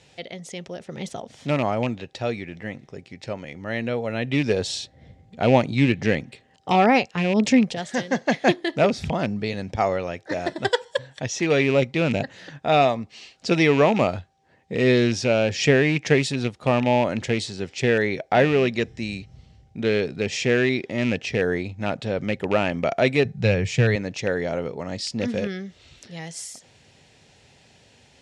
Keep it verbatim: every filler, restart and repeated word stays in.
it and sample it for myself. No, no, I wanted to tell you to drink. Like you tell me, Miranda, when I do this, I want you to drink. All right, I will drink, Justin. That was fun being in power like that. I see why you like doing that. Um, so the aroma is uh, sherry, traces of caramel, and traces of cherry. I really get the the the sherry and the cherry, not to make a rhyme, but I get the sherry and the cherry out of it when I sniff mm-hmm. it. Yes.